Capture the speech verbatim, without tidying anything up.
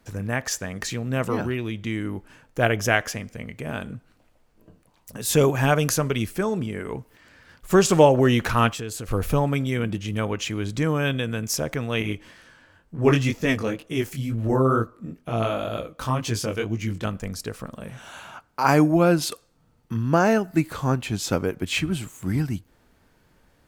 to the next thing, because you'll never yeah. really do that exact same thing again. So having somebody film you, first of all, were you conscious of her filming you, and did you know what she was doing? And then secondly, what did you think? Like, if you were uh, conscious of it, would you have done things differently? I was mildly conscious of it, but she was really